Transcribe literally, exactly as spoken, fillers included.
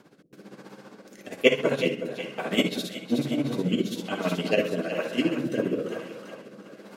Aquest present, present, a més, és un compromís amb les necessitats de la regió interior.